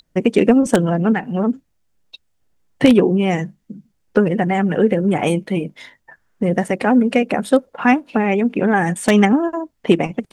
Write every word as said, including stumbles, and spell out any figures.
Thì cái chữ cắm sừng là nó nặng lắm. Thí dụ nha, tôi nghĩ là nam nữ đều vậy, thì người ta sẽ có những cái cảm xúc thoáng qua giống kiểu là say nắng á, thì bạn phải